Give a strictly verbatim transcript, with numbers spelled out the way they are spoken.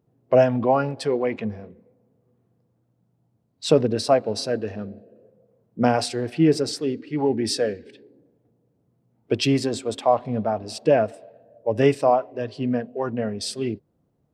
but I am going to awaken him." So the disciples said to him, "Master, if he is asleep, he will be saved." But Jesus was talking about his death, while they thought that he meant ordinary sleep.